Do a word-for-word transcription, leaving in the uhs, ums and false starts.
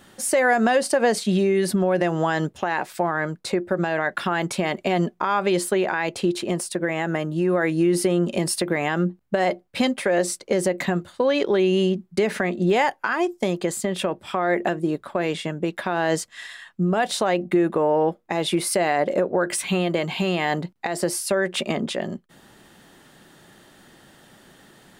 Sarah, most of us use more than one platform to promote our content. And obviously, I teach Instagram and you are using Instagram. But Pinterest is a completely different, yet I think essential part of the equation, because much like Google, as you said, it works hand in hand as a search engine.